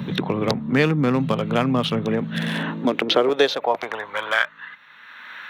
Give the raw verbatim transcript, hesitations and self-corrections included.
தெரிவித்துக் கொள்கிறோம். மேலும் மேலும் பல கிராண்ட் மாஸ்டர்களையும் மற்றும் சர்வதேச கோப்பைகளையும் வெல்ல